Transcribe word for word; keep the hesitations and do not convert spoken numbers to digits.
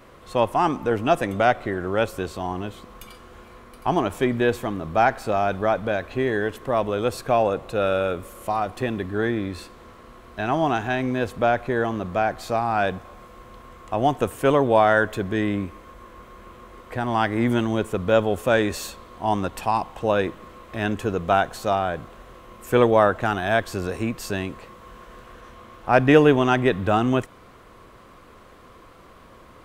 So if I'm, there's nothing back here to rest this on, it's, I'm going to feed this from the back side right back here. It's probably, let's call it uh, five, ten degrees. And I want to hang this back here on the back side. I want the filler wire to be kind of like even with the bevel face on the top plate and to the back side. Filler wire kind of acts as a heat sink. Ideally, when I get done with